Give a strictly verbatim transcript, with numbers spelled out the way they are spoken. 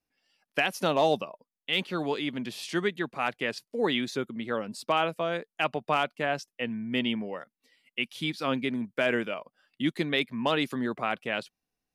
That's not all, though. Anchor will even distribute your podcast for you so it can be heard on Spotify, Apple Podcasts, and many more. It keeps on getting better, though. You can make money from your podcast